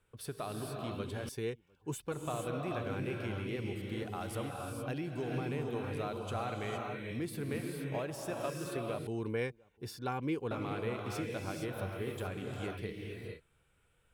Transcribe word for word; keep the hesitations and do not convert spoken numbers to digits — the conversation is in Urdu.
سے تعلق کی وجہ سے اس پر پابندی لگانے کے لیے مفتی اعظم علی گوما نے دو ہزار چار میں مصر میں اور اس سے قبل سنگاپور میں اسلامی علماء نے اسی طرح کے فتوے جاری کیے تھے۔